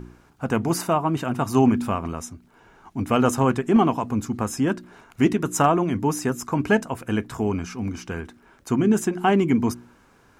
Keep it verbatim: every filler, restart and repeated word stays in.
hat der Busfahrer mich einfach so mitfahren lassen. Und weil das heute immer noch ab und zu passiert, wird die Bezahlung im Bus jetzt komplett auf elektronisch umgestellt. Zumindest in einigen Bussen.